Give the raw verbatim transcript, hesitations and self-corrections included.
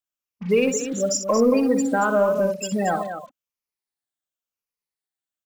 This was only the start of the trail.